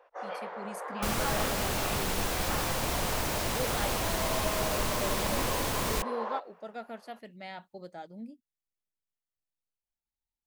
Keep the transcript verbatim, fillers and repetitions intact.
पीछे पूरी स्क्रीन वगैरह लगा जो भी होगा ऊपर का खर्चा फिर मैं आपको बता दूंगी।